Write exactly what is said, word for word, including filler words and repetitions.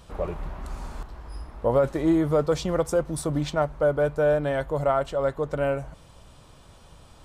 kvalitu. Pavle, ty i v letošním roce působíš na P B T ne jako hráč, ale jako trenér.